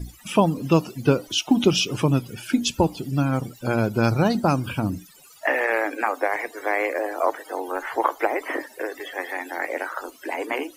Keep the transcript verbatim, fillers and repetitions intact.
van dat de scooters van het fietspad naar uh, de rijbaan gaan? Uh, nou, daar hebben wij uh, altijd al uh, voor gepleit. Uh, dus wij zijn daar erg uh, blij mee.